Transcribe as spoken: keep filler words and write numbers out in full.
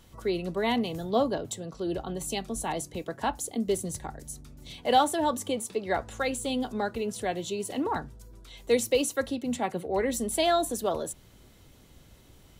creating a brand name and logo to include on the sample-sized paper cups and business cards. It also helps kids figure out pricing, marketing strategies, and more. There's space for keeping track of orders and sales, as well as